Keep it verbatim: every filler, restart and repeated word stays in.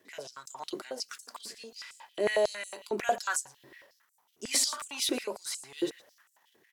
casas não estavam tocadas e, portanto, consegui uh, comprar casa. E só por isso é que eu consigo viver.